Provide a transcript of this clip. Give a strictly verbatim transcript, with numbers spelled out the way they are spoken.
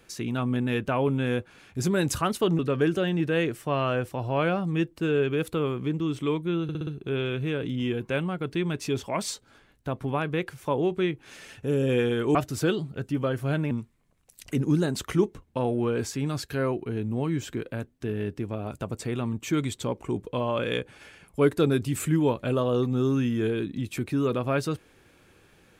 senere. Men øh, der er jo en, øh, simpelthen en transfer, der vælter ind i dag fra, fra højre, midt øh, efter vinduets lukkede øh, her i Danmark, og det er Mathias Ross, der er på vej væk fra O B. Øh, efter selv, at de var i forhandlingen en udlandsklub, og øh, senere skrev øh, Nordjyske, at øh, det var, der var tale om en tyrkisk topklub, og øh, rygterne de flyver allerede nede i, øh, i Tyrkiet, og der er faktisk også